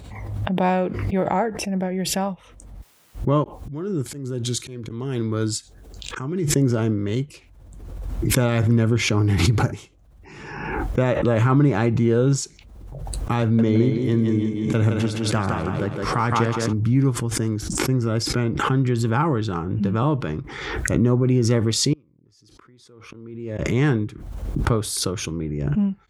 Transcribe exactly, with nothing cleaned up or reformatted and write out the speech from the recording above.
about your art and about yourself? Well, one of the things that just came to mind was how many things I make that I've never shown anybody. That, like, how many ideas I've made in the, that have just died, like projects and beautiful things, things that I spent hundreds of hours on developing that nobody has ever seen. This is pre-social media and post-social media. Mm.